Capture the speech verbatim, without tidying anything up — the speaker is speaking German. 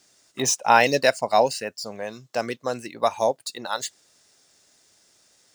ist eine der Voraussetzungen, damit man sie überhaupt in Anspruch